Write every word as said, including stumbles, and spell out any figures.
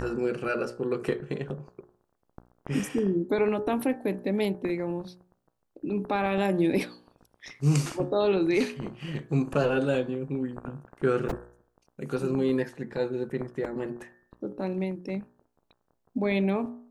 cosas muy raras por lo que veo. Sí, pero no tan frecuentemente, digamos, un par al año, digo, como todos los días. Un par al año, uy, no, qué horror. Hay cosas muy inexplicables definitivamente. Totalmente. Bueno.